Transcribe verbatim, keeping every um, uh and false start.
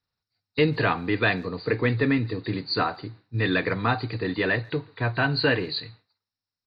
Entrambi vengono frequentemente utilizzati nella grammatica del dialetto catanzarese.